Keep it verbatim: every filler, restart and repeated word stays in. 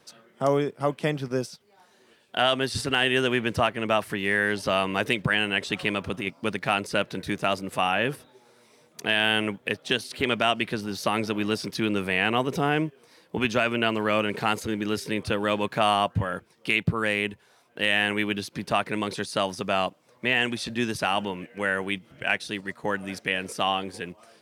How how came to this? Um, it's just an idea that we've been talking about for years. Um, I think Brandon actually came up with the with the concept in two thousand five, and it just came about because of the songs that we listen to in the van all the time. We'll be driving down the road and constantly be listening to RoboCop or Gay Parade, and we would just be talking amongst ourselves about, man, we should do this album where we actually record these band songs and